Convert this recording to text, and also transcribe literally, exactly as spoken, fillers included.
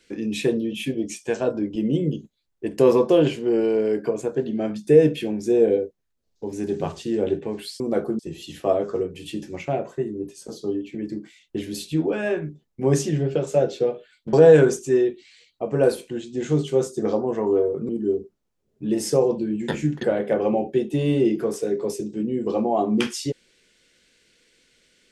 une chaîne YouTube, et cetera, de gaming. Et de temps en temps, je me, comment ça s'appelle, il m'invitait et puis on faisait, euh, on faisait des parties à l'époque. Je sais, on a connu des FIFA, Call of Duty, tout machin. Après, ils mettaient ça sur YouTube et tout. Et je me suis dit, ouais, moi aussi, je veux faire ça, tu vois. Vrai, euh, c'était un peu la suite logique des choses, tu vois. C'était vraiment genre euh, nous, le, l'essor de YouTube qui a, qui a vraiment pété et quand, ça, quand c'est devenu vraiment un métier.